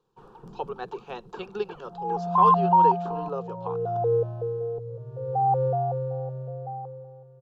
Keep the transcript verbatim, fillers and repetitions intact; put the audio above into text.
problematic hand tingling in your toes. How do you know that you truly love your partner?